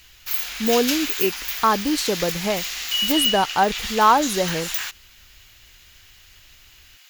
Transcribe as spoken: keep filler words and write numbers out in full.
ਮੌਲਿੰਗ ਇੱਕ ਆਦਿ ਸ਼ਬਦ ਹੈ ਜਿਸ ਦਾ ਅਰਥ ਲਾਲ ਜ਼ਹਿਰ